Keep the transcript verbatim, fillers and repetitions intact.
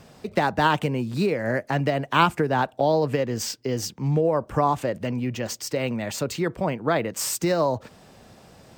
take that back in a year, and then after that, all of it is is more profit than you just staying there. So to your point, right, it's still